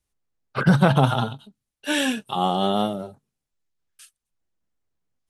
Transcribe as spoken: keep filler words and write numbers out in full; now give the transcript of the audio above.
아,